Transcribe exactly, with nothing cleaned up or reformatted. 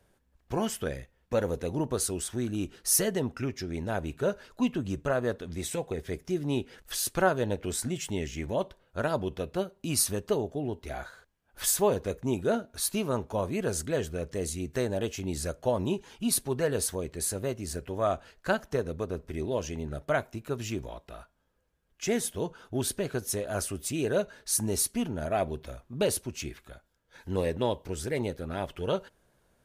Просто е. Първата група са усвоили седем ключови навика, които ги правят високо ефективни в справянето с личния живот, работата и света около тях. В своята книга Стивън Кови разглежда тези тъй наречени закони и споделя своите съвети за това как те да бъдат приложени на практика в живота. Често успехът се асоциира с неспирна работа, без почивка. Но едно от прозренията на автора